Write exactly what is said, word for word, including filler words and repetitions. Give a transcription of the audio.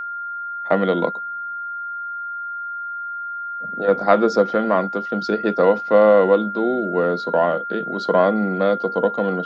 حامل اللقب. يتحدث الفيلم عن طفل مسيحي توفى والده وسرعان إيه وسرعان ما تتراكم المشاكل